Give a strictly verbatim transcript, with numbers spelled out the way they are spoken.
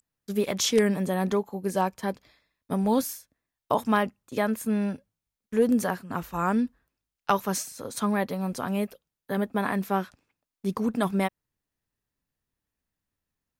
so wie Ed Sheeran in seiner Doku gesagt hat, man muss auch mal die ganzen blöden Sachen erfahren, auch was Songwriting und so angeht, damit man einfach die Guten noch mehr